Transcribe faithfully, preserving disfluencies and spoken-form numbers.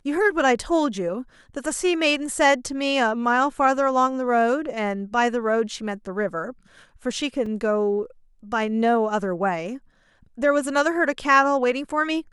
You heard what I told you, that the Sea Maiden said to me a mile farther along the road, and by the road she meant the river, for she can go by no other way. There was another herd of cattle waiting for me,